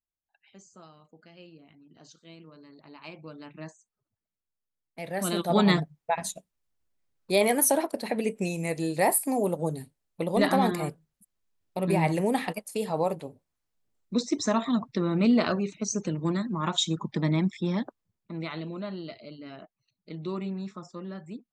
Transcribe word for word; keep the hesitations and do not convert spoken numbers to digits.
حصة فكاهية، يعني الأشغال ولا الألعاب ولا الرسم ولا الرسم الغنى؟ طبعا بعشق. يعني انا الصراحه كنت بحب الاثنين، الرسم والغنى. لا والغنى طبعا أنا. كانت كانوا مم. بيعلمونا حاجات فيها برضو. بصي بصراحة أنا كنت بمل قوي في حصة الغنى، معرفش ليه كنت بنام فيها. كانوا بيعلمونا ال ال الدوري مي فاصولا دي.